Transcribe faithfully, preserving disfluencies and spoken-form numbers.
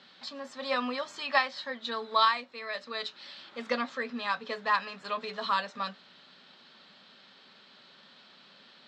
watching this video, and we'll see you guys for July favorites, which is gonna freak me out because that means it'll be the hottest month